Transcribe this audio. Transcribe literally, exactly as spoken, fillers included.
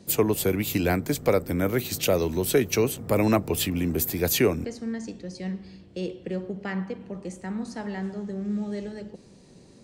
Solo ser vigilantes para tener registrados los hechos para una posible investigación. Es una situación eh, preocupante porque estamos hablando de un modelo de